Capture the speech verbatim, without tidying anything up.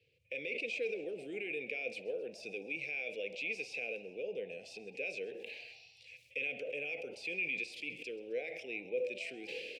And making sure that we're rooted in God's word so that we have, like Jesus had in the wilderness, in the desert, an, an opportunity to speak directly what the truth